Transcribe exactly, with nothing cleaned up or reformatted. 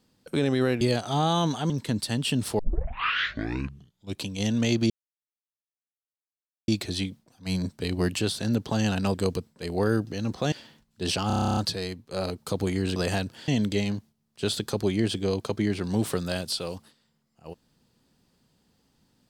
We're going to be ready. Yeah, um, I'm in contention for looking in maybe because you, I mean, they were just in the plan. I know go, but they were in a plan. DeJounte, uh, a couple of years ago, they had a game just a couple of years ago, a couple of years removed from that. So I